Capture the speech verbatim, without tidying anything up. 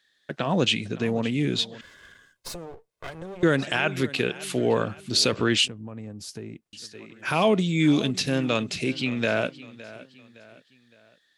technology that they want to use. So I know you're an advocate for the separation of money and state. How do you intend on taking that